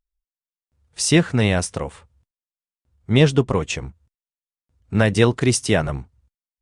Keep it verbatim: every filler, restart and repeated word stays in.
Всех на и остров. Между прочим, надел крестьянам.